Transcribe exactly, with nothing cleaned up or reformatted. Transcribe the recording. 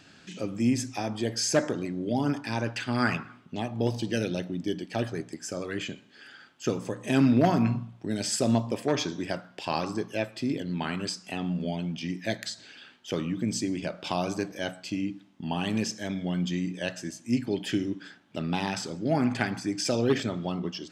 of these objects separately, one at a time, not both together like we did to calculate the acceleration. So for M one, we're going to sum up the forces. We have positive F T and minus M one G X. So you can see we have positive F T minus M one G X is equal to the mass of one times the acceleration of one, which is